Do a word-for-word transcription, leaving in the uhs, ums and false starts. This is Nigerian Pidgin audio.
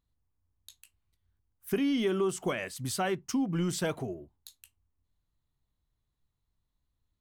Three yellow squares beside two blue circles.